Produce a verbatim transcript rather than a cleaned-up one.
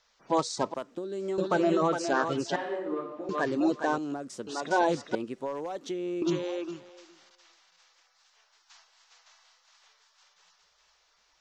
po sa patuloy niyong panonood sa aking channel. Huwag pong kalimutang mag-subscribe. Thank you for watching.